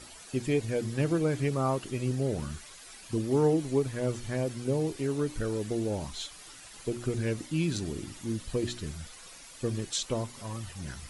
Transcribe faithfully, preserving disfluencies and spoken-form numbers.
If it had never let him out any more, the world would have had no irreparable loss, but could have easily replaced him from its stalk on hand.